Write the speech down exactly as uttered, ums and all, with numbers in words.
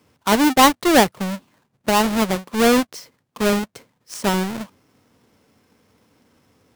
I'll be back directly, but I have a great, great sorrow.